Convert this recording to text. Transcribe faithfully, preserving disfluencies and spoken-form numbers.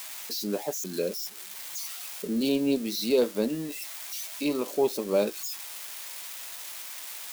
Snelḥet fell-as, llin imezyaben i lxuṭbat.